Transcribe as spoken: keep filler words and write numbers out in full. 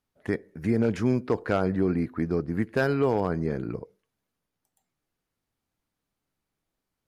Viene aggiunto caglio liquido di vitello o agnello.